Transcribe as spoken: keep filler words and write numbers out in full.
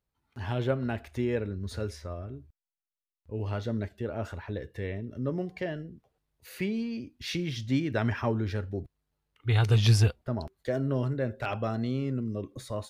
هاجمنا كتير المسلسل، وهاجمنا كتير آخر حلقتين إنه ممكن في شيء جديد عم يحاولوا يجربوه بهذا الجزء. تمام، كأنه هن تعبانين من القصص